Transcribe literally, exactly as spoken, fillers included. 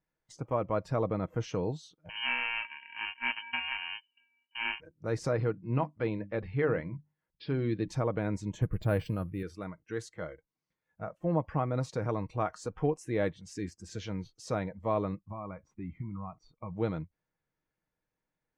Testified by Taliban officials. They say he had not been adhering to the Taliban's interpretation of the Islamic dress code. Uh, former Prime Minister Helen Clark supports the agency's decisions, saying it violent, violates the human rights of women.